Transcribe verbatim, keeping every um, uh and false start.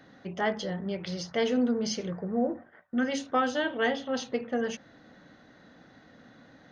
Si l'habitatge ni existeix un domicili comú, no disposa res respecte d'això.